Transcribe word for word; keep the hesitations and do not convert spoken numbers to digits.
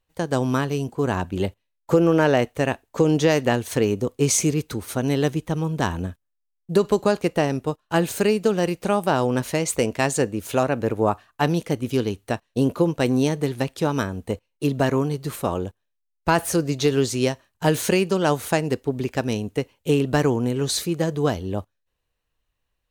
da un male incurabile. Con una lettera congeda Alfredo e si rituffa nella vita mondana. Dopo qualche tempo Alfredo la ritrova a una festa in casa di Flora Bervois, amica di Violetta, in compagnia del vecchio amante, il barone Dufoll. Pazzo di gelosia, Alfredo la offende pubblicamente e il barone lo sfida a duello.